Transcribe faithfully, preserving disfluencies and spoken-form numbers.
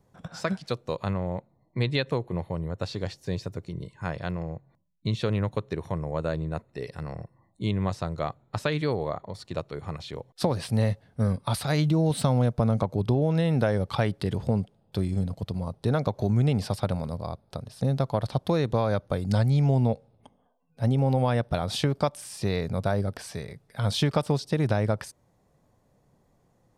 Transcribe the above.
さっきちょっとあのメディアトークの方に私が出演した時に、はい、あの印象に残ってる本の話題になって、あの飯沼さんが浅井亮がお好きだという話を。そうですね、うん、浅井亮さんはやっぱなんかこう同年代が書いてる本というようなこともあって、なんかこう胸に刺さるものがあったんですね。だから例えばやっぱり何者何者はやっぱり就活生の大学生、就活をしている大学生